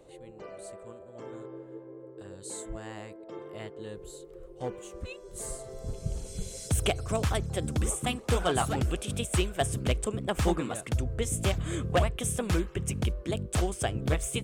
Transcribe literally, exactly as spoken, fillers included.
ich bin Sekundenrunde. Äh, Swag, Adlibs, Hauptspiels. Scarecrow, Alter, du bist ein Dorrelachen. Würde ich dich sehen, wärst du Black Throw mit ner Vogelmaske. Du bist der wackeste Müll, bitte gib Black Throw seinen Rap-Stil